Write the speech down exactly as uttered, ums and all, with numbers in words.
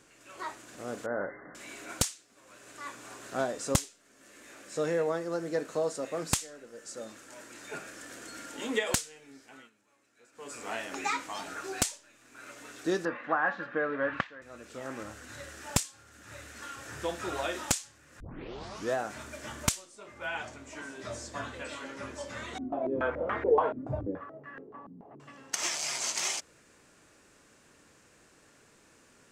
I bet. Alright, so so here, why don't you let me get a close-up? I'm scared of it, so. You can get within, I mean, as close as I am, you'll be fine. Dude, the flash is barely registering on the camera. Dump the light? Yeah. Well, it's so fast, I'm sure it's hard to catch for anyways. Yeah, dump the light.